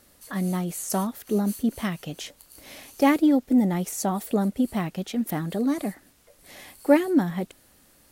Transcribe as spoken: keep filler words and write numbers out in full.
A nice, soft, lumpy package. Daddy opened the nice, soft, lumpy package and found a letter. Grandma had